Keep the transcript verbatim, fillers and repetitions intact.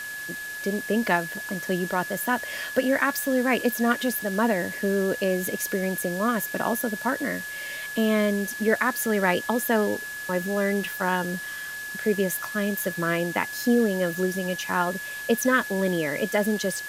didn't think of until you brought this up. But you're absolutely right. It's not just the mother who is experiencing loss, but also the partner. And you're absolutely right. Also, I've learned from previous clients of mine that healing of losing a child, it's not linear. It doesn't just